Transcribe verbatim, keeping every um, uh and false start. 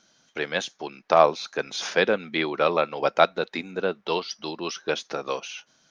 Primers puntals que ens feren viure la novetat de tindre dos duros gastadors.